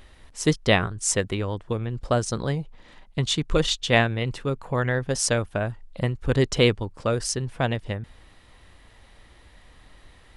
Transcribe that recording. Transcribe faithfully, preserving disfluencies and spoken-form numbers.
"Sit down," said the old woman pleasantly, and she pushed Jem into a corner of a sofa and put a table close in front of him.